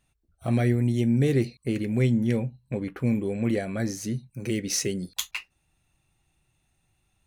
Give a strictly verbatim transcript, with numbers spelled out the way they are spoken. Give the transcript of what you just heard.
Amayuuni y'emmere erimu ennyo mu bitundu omuli amazzi ng'ebisenyi.